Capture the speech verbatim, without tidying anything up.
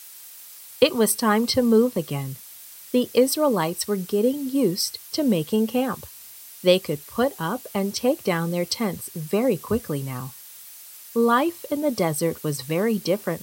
It was time to move again. The Israelites were getting used to making camp. They could put up and take down their tents very quickly now. Life in the desert was very different